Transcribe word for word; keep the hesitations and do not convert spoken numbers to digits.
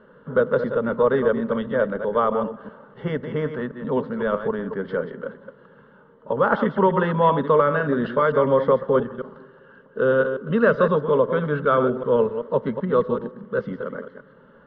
Többet veszítenek a régen, mint amit nyernek a vámon, hét-nyolc milliárd forintért cserébe. A másik probléma, ami talán ennél is fájdalmasabb, hogy e, mi lesz azokkal a könyvvizsgálókkal, akik piacot veszítenek.